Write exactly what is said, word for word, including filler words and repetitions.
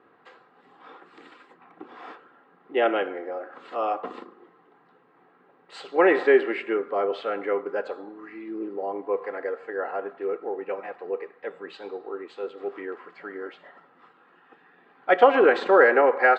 Yeah, I'm not even going to go there. Uh, one of these days we should do a Bible study on Job, but that's a really long book, and I got to figure out how to do it where we don't have to look at every single word he says, and we'll be here for three years. I told you that story. I know a pastor